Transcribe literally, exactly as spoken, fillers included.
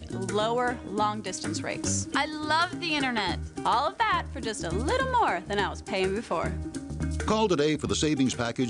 lower long-distance rates. I love the internet. All of that for just a little more than I was paying before. Call today for the savings package